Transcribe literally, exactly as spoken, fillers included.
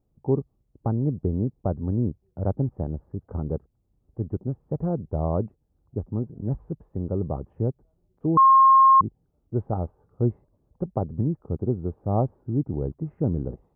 کوٚر پننہِ بیٚنہِ پدمنی رتن سینس سۭتۍ کھاندر تہٕ دٮُ۪تنس سٮ۪ٹھاہ داج یَتھ منز نٮ۪صف سِنگل بادشاہت، ژور زٕ ساس ۂسۍ تہٕ پدمنی خٲطرٕ زٕ ساس سۭتۍ وٲلۍ تہِ شٲمِل ٲسۍ۔